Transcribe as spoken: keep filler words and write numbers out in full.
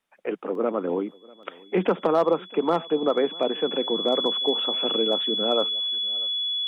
el programa de hoy. Estas palabras que más de una vez parecen recordarnos cosas relacionadas